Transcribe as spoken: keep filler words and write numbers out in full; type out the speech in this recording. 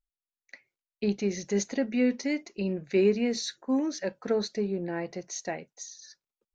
It is distributed in various schools across the United States.